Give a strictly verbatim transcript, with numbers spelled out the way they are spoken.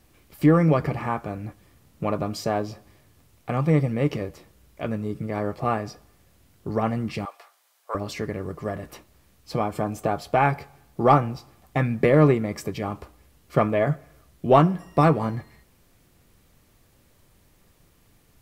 Fearing what could happen, one of them says, "I don't think I can make it." And the Negan guy replies, "Run and jump, or else you're gonna regret it." So my friend steps back, runs, and barely makes the jump. From there, one by one,